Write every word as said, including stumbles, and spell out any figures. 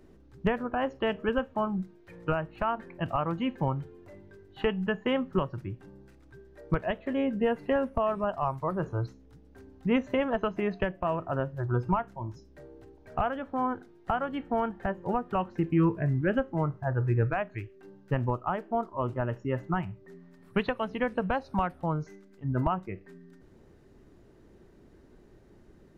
They advertised that Wizard Phone like Shark and R O G Phone shared the same philosophy, but actually they are still powered by ARM processors. These same S O Cs that power other regular smartphones. R O G Phone, R O G Phone has overclocked C P U and Wizard Phone has a bigger battery than both iPhone or Galaxy S nine, which are considered the best smartphones in the market.